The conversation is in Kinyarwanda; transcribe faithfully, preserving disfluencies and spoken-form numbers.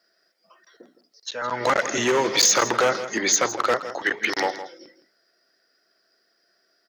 cyangwa iyo bisabwa ibisabwa ku bipimo